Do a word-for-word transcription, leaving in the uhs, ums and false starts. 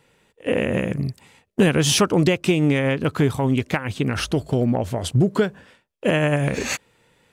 Uh, nou ja, dat is een soort ontdekking. Uh, dan kun je gewoon je kaartje naar Stockholm alvast boeken. Uh,